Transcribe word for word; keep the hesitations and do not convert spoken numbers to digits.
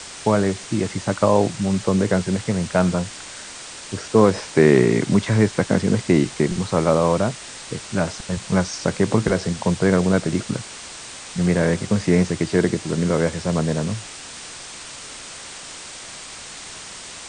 cuáles, y así he sacado un montón de canciones que me encantan. Justo este, muchas de estas canciones que, que hemos hablado ahora, eh, las, las saqué porque las encontré en alguna película. Y mira, ve qué coincidencia, qué chévere que tú también lo veas de esa manera, ¿no?